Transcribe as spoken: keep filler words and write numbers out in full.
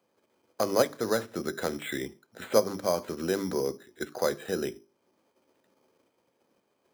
Unlike the rest of the country, the southern part of Limburg is quite hilly.